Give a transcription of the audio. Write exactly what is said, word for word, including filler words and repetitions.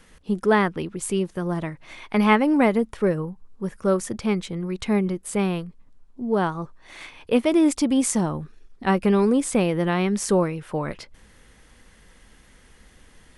He gladly received the letter, and having read it through, with close attention, returned it, saying, "Well, if it is to be so, I can only say that I am sorry for it."